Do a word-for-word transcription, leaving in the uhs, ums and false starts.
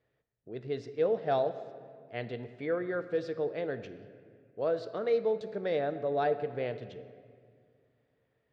with his ill health and inferior physical energy, was unable to command the like advantage.